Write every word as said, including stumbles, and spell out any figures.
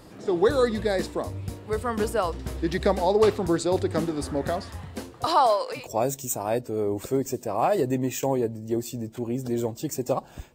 So where are you guys from? We're from Brazil. Did you come all the way from Brazil to come to the smokehouse? Oh. Croise qui s'arrêtent au feu, et cetera. Il y a des méchants, il y a, il y a aussi des touristes, des gentils, et cetera.